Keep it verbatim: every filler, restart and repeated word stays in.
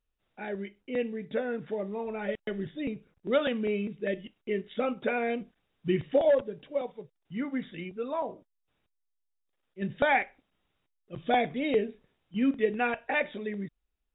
I re, in return for a loan I have received really means that in some time before the twelfth of you received the loan. In fact, the fact is you did not actually receive